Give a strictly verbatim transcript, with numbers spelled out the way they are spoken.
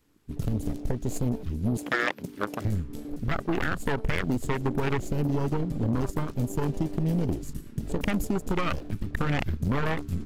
in terms of purchasing a used car. But we also proudly serve the greater San Diego, Hermosa, and Santee communities. So come see us today at the current Miller and